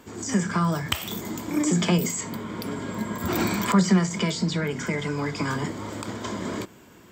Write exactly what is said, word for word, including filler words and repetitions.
It's his collar. It's his case. Force Investigation's already cleared him working on it.